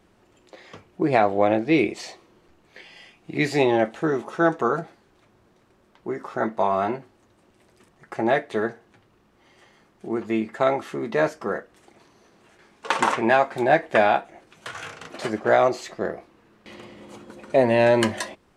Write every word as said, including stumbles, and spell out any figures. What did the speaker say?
we have one of these. Using an approved crimper, we crimp on the connector with the Kung Fu Death Grip. You can now connect that to the ground screw. And then